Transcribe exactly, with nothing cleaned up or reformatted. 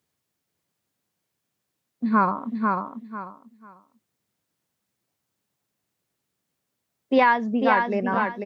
हाँ, हाँ, हाँ, हाँ। प्याज़ भी काट प्याज़ भी लेना। काट